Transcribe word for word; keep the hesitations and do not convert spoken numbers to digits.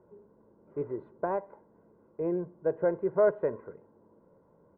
It is back in the twenty-first century.